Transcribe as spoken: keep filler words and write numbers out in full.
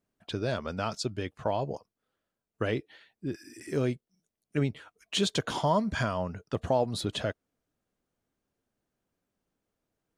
to them. And that's a big problem, right? Like, I mean, just to compound the problems with tech,